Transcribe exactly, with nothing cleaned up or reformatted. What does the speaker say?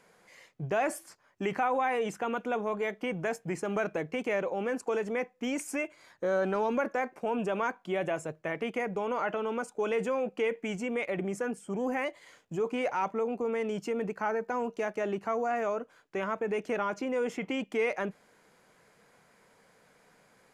दस लिखा हुआ है, इसका मतलब हो गया कि दस दिसंबर तक, ठीक है। वोमेंस कॉलेज में तीस नवंबर तक फॉर्म जमा किया जा सकता है, ठीक है। दोनों ऑटोनोमस कॉलेजों के पीजी में एडमिशन शुरू है, जो कि आप लोगों को मैं नीचे में दिखा देता हूं क्या क्या लिखा हुआ है। और तो यहाँ पे देखिए, रांची यूनिवर्सिटी के